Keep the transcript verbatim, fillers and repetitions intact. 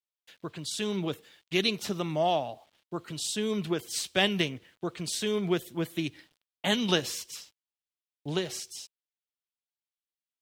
We're consumed with getting to the mall. We're consumed with spending. We're consumed with, with the endless lists